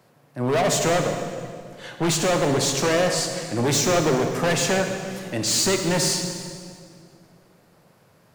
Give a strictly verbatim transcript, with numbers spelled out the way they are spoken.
And we all struggle. We struggle with stress, and we struggle with pressure and sickness.